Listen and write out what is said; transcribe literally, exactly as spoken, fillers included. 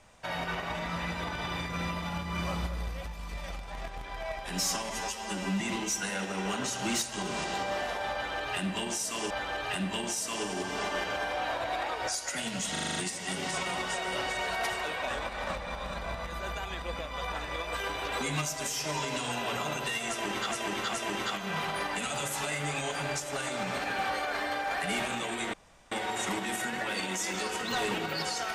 And soft the needles there where once we stood, and both soul, and both soul, strangely still. We must have surely known what other days would come, would come, would come, in other flaming autumn's flame. And even though we walk through different ways, to different hills,